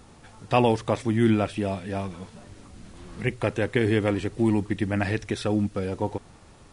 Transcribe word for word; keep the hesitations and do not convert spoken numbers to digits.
talouskasvu jylläsi ja, ja rikkaiden ja köyhien välisen kuilun piti mennä hetkessä umpeen ja koko